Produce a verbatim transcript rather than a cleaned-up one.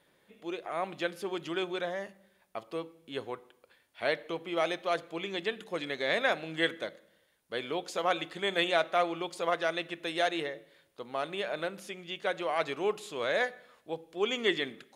पूरे आम जन से वो जुड़े हुए रहे। अब तो ये होट है टोपी वाले तो आज पोलिंग एजेंट खोजने गए हैं ना मुंगेर तक। भाई लोकसभा लिखने नहीं आता, वो लोकसभा जाने की तैयारी है। तो माननीय अनंत सिंह जी का जो आज रोड शो है वो पोलिंग एजेंट